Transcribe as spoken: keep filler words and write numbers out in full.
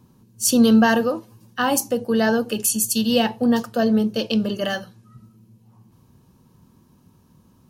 Sin embargo, ha especulado que existiría una actualmente en Belgrado.